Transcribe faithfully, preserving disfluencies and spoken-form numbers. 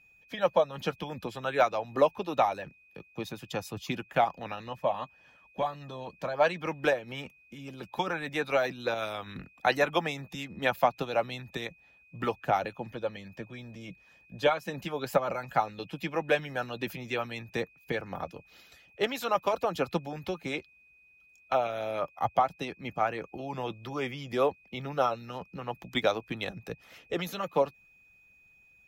fino a quando a un certo punto sono arrivato a un blocco totale. Questo è successo circa un anno fa, quando tra i vari problemi il correre dietro al, um, agli argomenti mi ha fatto veramente bloccare completamente, quindi già sentivo che stava arrancando, tutti i problemi mi hanno definitivamente fermato e mi sono accorto a un certo punto che uh, a parte mi pare uno o due video in un anno non ho pubblicato più niente e mi sono accorto